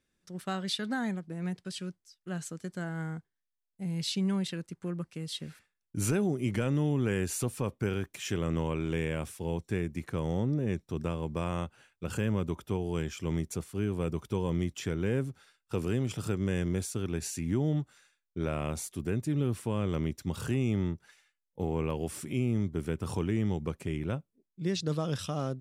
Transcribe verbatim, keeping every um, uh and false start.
התרופה הראשונה, אלא באמת פשוט לעשות את השינוי של הטיפול בקשב. זהו, הגענו לסוף הפרק שלנו על הפרעות דיכאון. תודה רבה לכם, הדוקטור שלומית צפריר והדוקטור עמית שלו. חברים, יש לכם מסר לסיום, לסטודנטים לרפואה, למתמחים, או לרופאים בבית החולים או בקהילה? לי יש דבר אחד